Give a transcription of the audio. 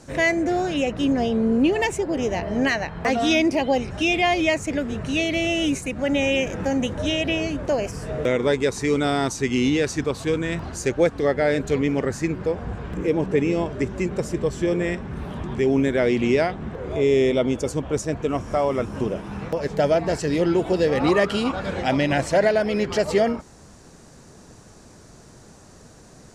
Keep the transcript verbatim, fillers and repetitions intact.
Y aquí no hay ni una seguridad, nada. Aquí entra cualquiera y hace lo que quiere y se pone donde quiere y todo eso. La verdad que ha sido una seguidilla de situaciones, secuestro acá dentro del mismo recinto. Hemos tenido distintas situaciones de vulnerabilidad. Eh, la administración presente no ha estado a la altura. Esta banda se dio el lujo de venir aquí, amenazar a la administración.